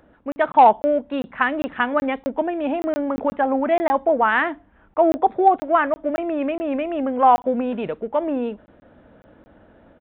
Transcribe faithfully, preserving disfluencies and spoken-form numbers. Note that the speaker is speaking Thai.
มึงจะขอกูกี่ครั้งกี่ครั้งวันนี้กูก็ไม่มีให้มึงมึงควรจะรู้ได้แล้วปะวะกูก็พูดทุกวันว่ากูไม่มีไม่มีไม่มีมึงรอกูมีดิเดี๋ยวกูก็มี